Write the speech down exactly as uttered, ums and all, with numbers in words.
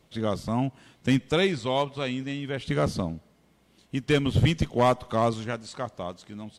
investigação, tem três óbitos ainda em investigação. E temos vinte e quatro casos já descartados, que não